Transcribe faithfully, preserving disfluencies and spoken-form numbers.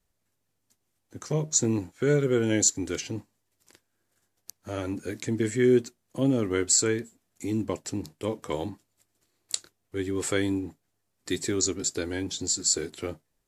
The clock's in very very nice condition, and it can be viewed on our website ian burton dot com, where you will find details of its dimensions, et cetera,